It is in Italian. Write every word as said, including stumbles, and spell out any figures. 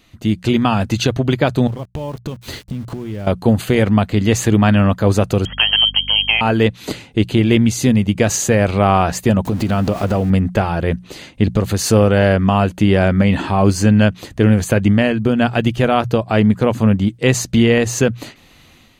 climatici, ha pubblicato un rapporto in cui uh, conferma che gli esseri umani hanno causato e che le emissioni di gas serra stiano continuando ad aumentare. Il professore Malte Meinhausen dell'Università di Melbourne ha dichiarato ai microfoni di S B S